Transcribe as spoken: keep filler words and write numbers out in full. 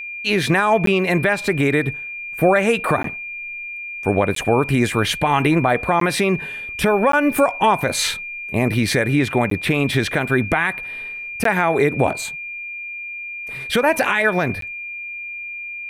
is now being investigated for a hate crime. For what it's worth, he is responding by promising to run for office. And he said he is going to change his country back to how it was. So that's Ireland.